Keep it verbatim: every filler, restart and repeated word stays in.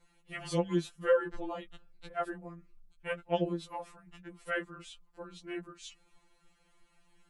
He was always very polite to everyone, and always offering to do favors for his neighbors.